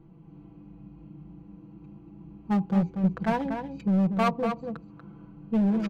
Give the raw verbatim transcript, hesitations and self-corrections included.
Алтайский край, Семипавловск, июль